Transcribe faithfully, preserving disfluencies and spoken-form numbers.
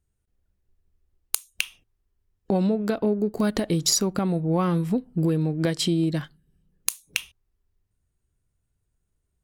Omugga ogukwata ekisooka mu buwanvu gwe mugga Kiyira.